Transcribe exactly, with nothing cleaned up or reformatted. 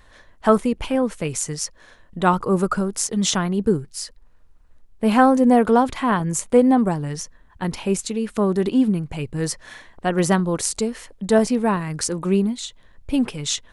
healthy pale faces, dark overcoats and shiny boots. They held in their gloved hands thin umbrellas and hastily folded evening papers that resembled stiff, dirty rags of greenish, pinkish,